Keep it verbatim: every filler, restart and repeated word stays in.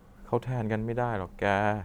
เขาแทนกันไม่ได้หรอกแก